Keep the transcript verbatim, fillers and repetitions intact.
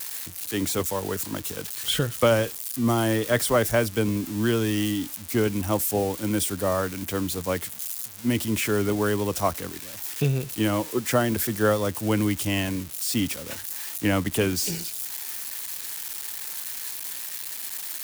being so far away from my kid. Sure. But my ex-wife has been really good and helpful in this regard in terms of like making sure that we're able to talk every day. Mm-hmm. You know, we're trying to figure out like when we can see each other, you know, because